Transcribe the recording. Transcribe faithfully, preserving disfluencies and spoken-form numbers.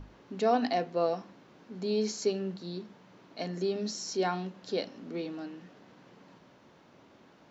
John Eber, Lee Seng Gee and Lim Siang Keat Raymond